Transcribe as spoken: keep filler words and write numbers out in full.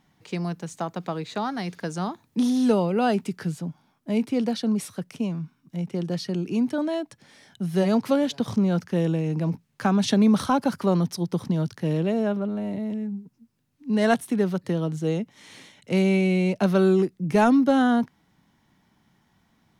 הקימו את הסטארט-אפ הראשון, היית כזו? לא, לא הייתי כזו. הייתי ילדה של משחקים. הייתי ילדה של אינטרנט, והיום כבר יש תוכניות כאלה, גם כמה שנים אחר כך כבר נוצרו תוכניות כאלה, אבל נאלצתי לוותר על זה. אבל גם